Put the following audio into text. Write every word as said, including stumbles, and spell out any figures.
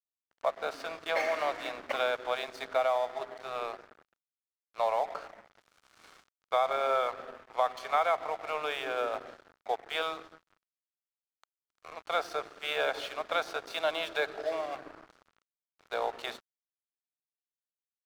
Poate sunt eu unul dintre părinții care au avut noroc, dar vaccinarea propriului copil nu trebuie să fie și nu trebuie să țină nici de cum de o chestiune